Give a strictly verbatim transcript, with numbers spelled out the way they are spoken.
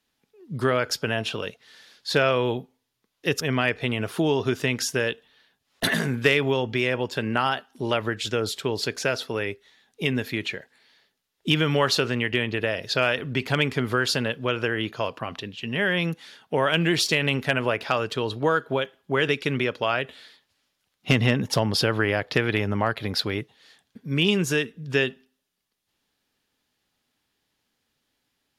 grow exponentially. So it's, in my opinion, a fool who thinks that they will be able to not leverage those tools successfully in the future, even more so than you're doing today. So I, becoming conversant at whether you call it prompt engineering or understanding kind of like how the tools work, what where they can be applied, hint, hint, it's almost every activity in the marketing suite, means that that